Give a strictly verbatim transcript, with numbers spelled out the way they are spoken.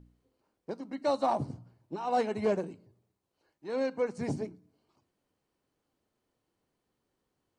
ఎందుకు? Because of నాలాగ అడిగాడు. అది ఏమైపోయాడు శ్రీశ్రీ?